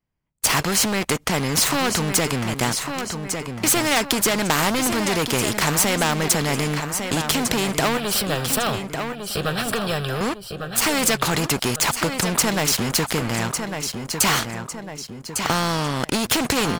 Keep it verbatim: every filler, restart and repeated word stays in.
자부심을 뜻하는 수어 동작입니다. 희생을 아끼지 않은 많은 분들에게 이 감사의 마음을 전하는 이 캠페인 떠올리시면서 이번 황금 연휴 사회적 거리두기 적극 동참하시면 좋겠네요. 자, 어, 이 캠페인